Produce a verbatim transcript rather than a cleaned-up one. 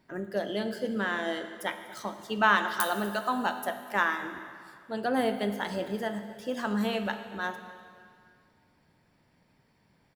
มันเกิดเรื่องขึ้นมาจากของที่บ้านนะคะแล้วมันก็ต้องแบบจัดการมันก็เลยเป็นสาเหตุที่จะที่ทำให้แบบมา